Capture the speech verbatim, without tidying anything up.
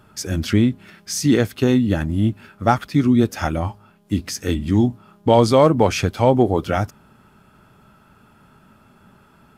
entry سی اف کی یعنی وقتی روی طلا ایکس ای یو بازار با شتاب و قدرت